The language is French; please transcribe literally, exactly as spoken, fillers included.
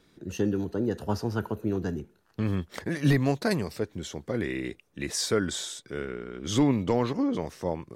Une chaîne de montagnes il y a trois cent cinquante millions d'années. Mmh. Les montagnes, en fait, ne sont pas les, les seules euh, zones dangereuses en forme